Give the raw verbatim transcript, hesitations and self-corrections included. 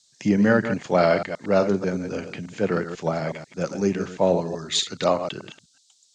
the American flag rather than the Confederate flag that later followers adopted.